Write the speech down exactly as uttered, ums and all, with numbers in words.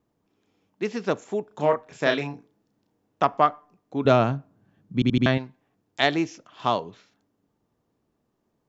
This is a food court selling tapak kuda behind Alice's house.